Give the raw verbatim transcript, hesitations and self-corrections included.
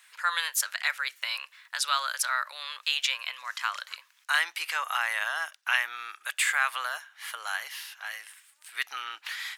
permanence of everything, as well as our own aging and mortality. I'm Pico Iyer. I'm a traveler for life. I've written